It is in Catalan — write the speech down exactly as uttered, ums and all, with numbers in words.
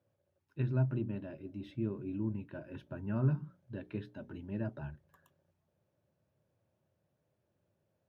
És la primera edició i l'única espanyola d'aquesta primera part.